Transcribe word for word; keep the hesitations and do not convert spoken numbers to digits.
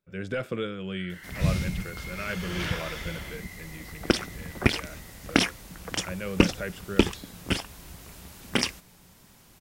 there's definitely a lot of interest, and I believe a lot of benefit in using it in React. So I know that TypeScript